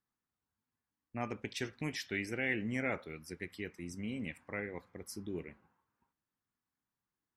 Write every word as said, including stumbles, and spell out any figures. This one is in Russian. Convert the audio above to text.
Надо подчеркнуть, что Израиль не ратует за какие-то изменения в правилах процедуры.